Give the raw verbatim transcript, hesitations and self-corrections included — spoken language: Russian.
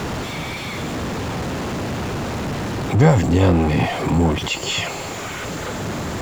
Говняные мультики.